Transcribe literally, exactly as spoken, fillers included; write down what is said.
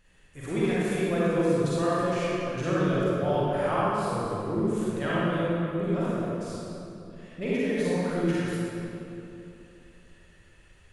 If we had feet like those of the starfish, a journey up the wall of the house or the roof down in would be nothing to us. Nature is all creatures.